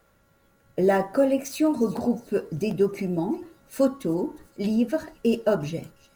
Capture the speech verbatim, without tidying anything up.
La collection regroupe des documents, photos, livres et objets.